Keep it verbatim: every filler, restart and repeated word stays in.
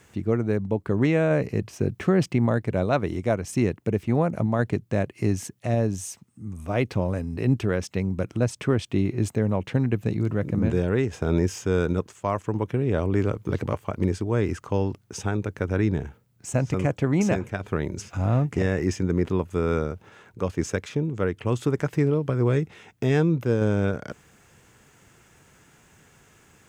If you go to the Boqueria, it's a touristy market. I love it. You got to see it. But if you want a market that is as vital and interesting but less touristy, is there an alternative that you would recommend? There is, and it's uh, not far from Boqueria, only like about five minutes away. It's called Santa Catarina. Santa San, Catarina? Saint Catherine's. Oh, okay. Yeah, it's in the middle of the Gothic section, very close to the cathedral, by the way. And... Uh,